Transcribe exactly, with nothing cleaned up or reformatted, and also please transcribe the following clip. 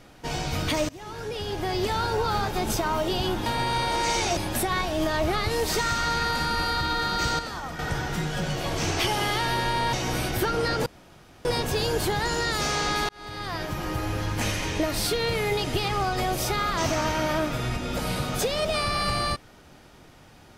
还有你的有我的脚印，在那燃烧。放那不的青春啊，那是你给我留下的纪念。